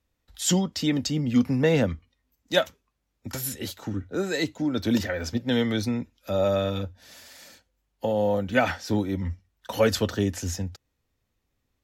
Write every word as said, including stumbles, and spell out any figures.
zu T M N T Mutant Mayhem. Ja, das ist echt cool. Das ist echt cool. Natürlich habe ich das mitnehmen müssen. Äh, und ja, so eben Kreuzworträtsel sind